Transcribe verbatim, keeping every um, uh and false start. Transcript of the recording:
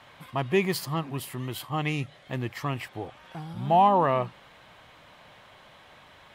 My biggest hunt was for Miss Honey and the Trunchbull. Oh. Mara